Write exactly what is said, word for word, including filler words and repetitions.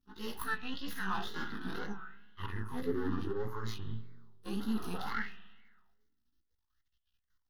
Okay, uh, thank you so much. Okay, cool. Thank you, take care.